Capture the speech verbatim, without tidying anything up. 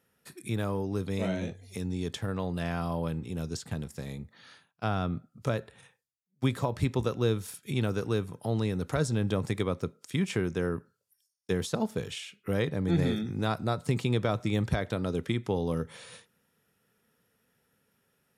you know, living right. in the eternal now and, you know, this kind of thing. Um, but we call people that live, you know, that live only in the present and don't think about the future, they're they're selfish, right? I mean, mm-hmm. they not not thinking about the impact on other people or